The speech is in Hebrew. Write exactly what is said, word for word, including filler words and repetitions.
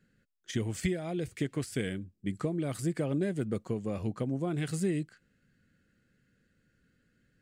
כשהופיע א' כקוסם, במקום להחזיק ארנבת בכובע, הוא כמובן החזיק